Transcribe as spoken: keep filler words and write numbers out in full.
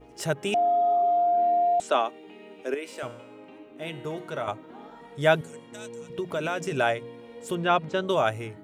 छत्तीसगढ़ सां रेशम ऐं डोकरा या घंटा धातू कला जे लाइ सुञापिजंदो आहे।